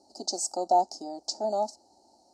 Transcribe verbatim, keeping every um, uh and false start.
We could just go back here, turn off